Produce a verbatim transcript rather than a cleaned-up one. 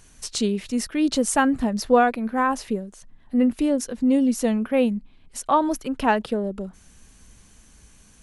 Mischief, these creatures sometimes work in grass fields and in fields of newly sown grain is almost incalculable.